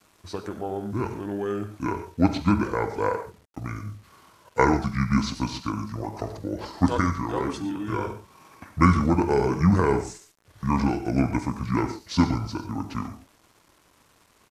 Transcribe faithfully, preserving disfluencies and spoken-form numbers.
a second mom yeah. in a way. Yeah, well, it's good to have that. I mean, I don't think you'd be as sophisticated if you weren't comfortable with Andrew, right? Absolutely, yeah. Maisie, what, uh, you have, yours a, a little different because you have siblings that do it too.